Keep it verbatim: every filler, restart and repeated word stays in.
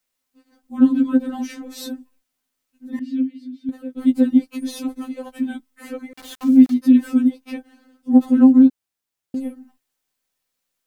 On lendemain de l'Anschluss, les services britanniques surveillèrent une curieuse comédie téléphonique entre l'Angleterre